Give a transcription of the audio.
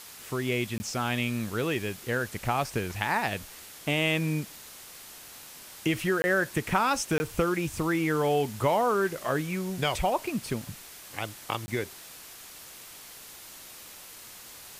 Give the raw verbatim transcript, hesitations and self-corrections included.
free agent signing, really, that Eric DeCosta has had. And if you're Eric DeCosta, thirty-three-year-old guard, are you no. talking to him? I'm I'm good.